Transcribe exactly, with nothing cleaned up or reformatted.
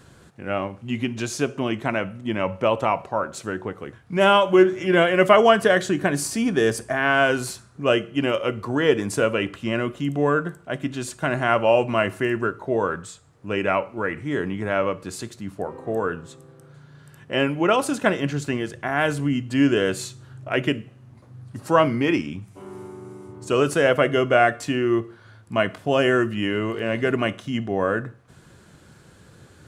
You know, you can just simply kind of, you know, belt out parts very quickly. Now, with, you know, and if I wanted to actually kind of see this as like, you know, a grid instead of a piano keyboard, I could just kind of have all of my favorite chords laid out right here, and you could have up to sixty-four chords. And what else is kind of interesting is as we do this, I could, from MIDI, so let's say if I go back to my player view and I go to my keyboard,